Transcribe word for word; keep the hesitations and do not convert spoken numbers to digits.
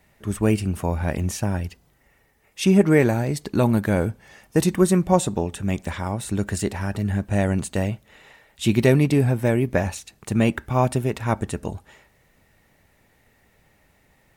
was waiting for her inside. She had realized long ago that it was impossible to make the house look as it had in her parents' day. She could only do her very best to make part of it habitable.